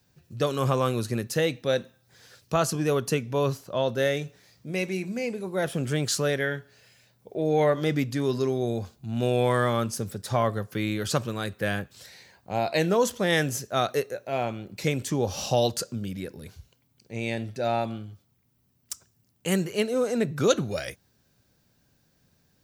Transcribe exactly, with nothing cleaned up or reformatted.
Don't know how long it was going to take, but possibly that would take both all day. Maybe, maybe go grab some drinks later, or maybe do a little more on some photography or something like that. Uh, and those plans uh, it, um, came to a halt immediately, and um, and in in a good way.